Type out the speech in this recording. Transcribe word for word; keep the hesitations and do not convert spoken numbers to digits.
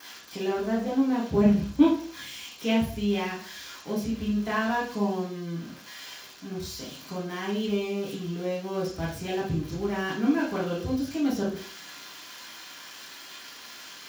que la verdad ya no me acuerdo qué hacía, o si pintaba con, no sé, con aire y luego esparcía la pintura, no me acuerdo. El punto es que me sorprendió.